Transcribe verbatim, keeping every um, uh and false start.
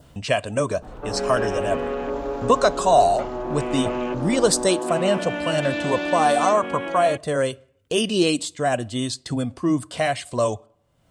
in Chattanooga is harder than ever. Book a call with the Real Estate Financial Planner to apply our proprietary eighty-eight strategies to improve cash flow